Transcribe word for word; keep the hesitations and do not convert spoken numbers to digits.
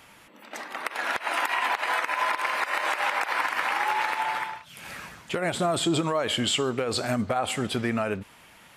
Joining us now is Susan Rice, who served as ambassador to the United States.